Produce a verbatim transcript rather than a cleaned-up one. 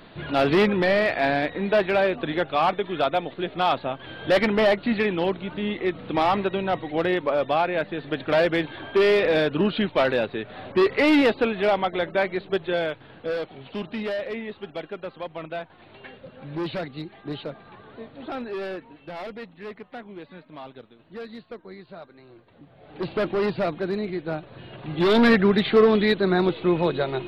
नाज़रीन मैं इंदा जड़ा तरीकाकार तो कोई ज़्यादा मुख्तलिफ ना आसा, लेकिन मैं एक चीज़ जी नोट की थी, तमाम जो इन्हें पकौड़े बाहर आसे इस बिच कड़ाए बिच ते दरूद शरीफ पढ़ रहे से, तो यही असल जड़ा मक लगता है कि इस बिच खूबसूरती है, यही इस बिच बरकत का सबब बनता है। बेशक जी बेशक। दाल बिच जो कितना कोई वैसे इस्तेमाल करते हो? यार इसका कोई हिसाब नहीं है, इसका कोई हिसाब कभी नहीं किया। जो मेरी ड्यूटी शुरू होती है तो मैं मसरूफ हो जाना।